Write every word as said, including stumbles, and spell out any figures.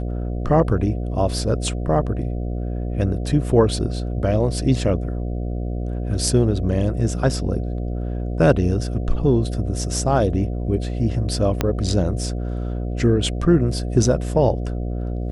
Property offsets property, and the two forces balance each other as soon as man is isolated, that is, opposed to the society which he himself represents. Jurisprudence is at fault.